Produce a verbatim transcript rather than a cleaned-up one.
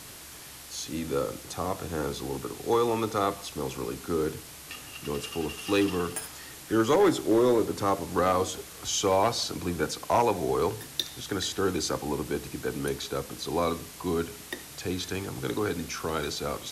See the top, it has a little bit of oil on the top. It smells really good. You know, it's full of flavor. There's always oil at the top of Rao's sauce. I believe that's olive oil. I'm just going to stir this up a little bit to get that mixed up. It's a lot of good tasting. I'm going to go ahead and try this out.